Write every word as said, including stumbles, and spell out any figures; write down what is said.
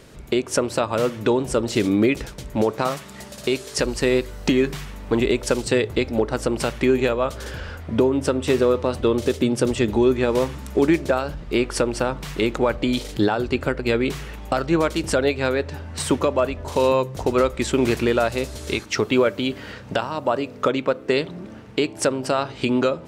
एक चमचा हळद, दोन चमचे मीठ मोठा, एक चमचे तीळ म्हणजे एक चमचे एक मोठा चमचा तीळ घ्यावा, दोन चमचे जवळपास दोन ते तीन चमचे गूळ घ्यावं, उडीद डाळ एक चमचा, एक वाटी लाल तिखट घ्यावी, अर्धी वाटी चणे घ्यावेत, सुकं बारीक खो खोबरं किसून घेतलेलं आहे एक छोटी वाटी, दहा बारीक कढीपत्ते, एक चमचा हिंग,